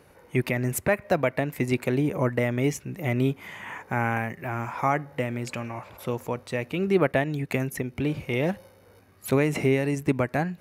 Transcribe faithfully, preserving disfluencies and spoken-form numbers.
You can inspect the button physically or damage any uh, uh, hard damaged or not. So for checking the button, you can simply here. So guys, here is the button.